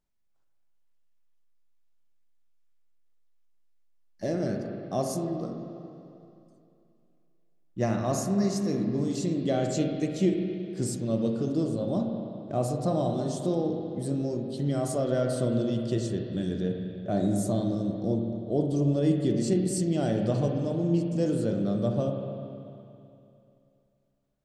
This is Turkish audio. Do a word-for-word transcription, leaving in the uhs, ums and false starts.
Evet, aslında yani aslında işte bu işin gerçekteki kısmına bakıldığı zaman ya aslında tamamen işte o bizim o kimyasal reaksiyonları ilk keşfetmeleri, yani insanlığın o, o durumlara ilk girdiği şey bir simyaydı. Daha buna bu mitler üzerinden daha